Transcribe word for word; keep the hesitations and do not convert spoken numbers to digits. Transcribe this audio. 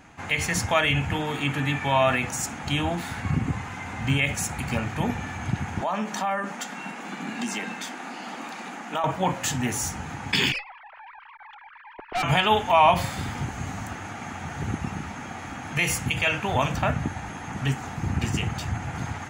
x square into e to the power x cube dx equal to one third digit. Now put this value of this equal to one third digit.